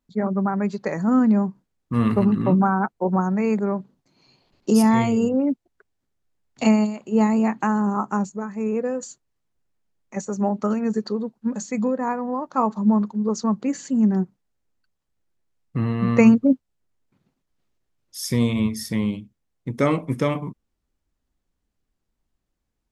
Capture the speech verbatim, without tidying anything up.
região do mar Mediterrâneo, o, o Uhum. mar, o mar Negro. E Sim. aí, é, e aí a- a- as barreiras, essas montanhas e tudo, seguraram o local, formando como se fosse uma piscina. Hum, Entende? sim, sim. Então, então